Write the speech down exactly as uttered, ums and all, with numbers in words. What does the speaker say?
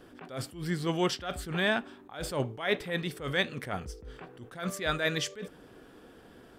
dass du sie sowohl stationär als auch beidhändig verwenden kannst. Du kannst sie an deine Spitze